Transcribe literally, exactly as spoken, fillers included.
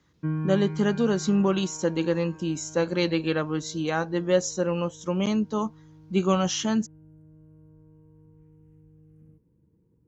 La letteratura simbolista e decadentista crede che la poesia debba essere uno strumento di conoscenza